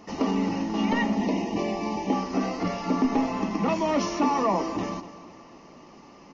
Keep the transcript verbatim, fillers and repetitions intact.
No more sorrow.